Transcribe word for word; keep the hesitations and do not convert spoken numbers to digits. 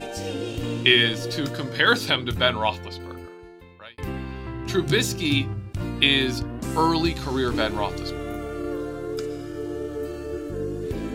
is to compare them to Ben Roethlisberger, right? Trubisky is early career Ben Roethlisberger.